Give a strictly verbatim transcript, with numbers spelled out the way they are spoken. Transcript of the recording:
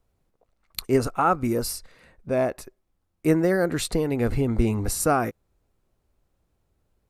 is obvious that in their understanding of him being Messiah,